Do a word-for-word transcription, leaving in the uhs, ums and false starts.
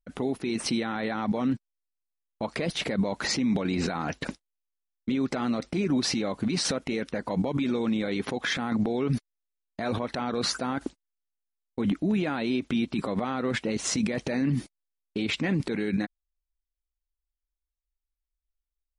proféciájában a kecskebak szimbolizált. Miután a tírusziak visszatértek a babilóniai fogságból, elhatározták, hogy újjáépítik a várost egy szigeten, és nem törődnek